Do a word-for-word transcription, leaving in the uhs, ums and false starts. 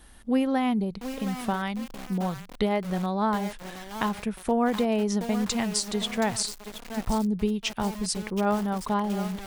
We landed, in fine, more dead than alive, after four days of intense distress, upon the beach opposite Roanoke Island,